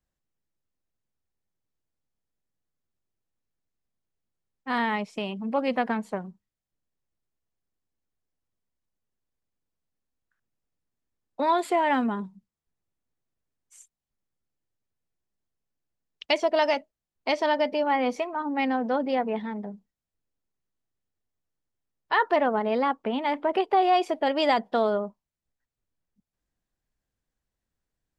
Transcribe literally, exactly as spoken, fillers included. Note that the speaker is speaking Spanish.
Ay, sí, un poquito cansado. Once horas más. Eso es lo que, eso es lo que te iba a decir, más o menos dos días viajando. Ah, pero vale la pena. Después que estás ahí se te olvida todo.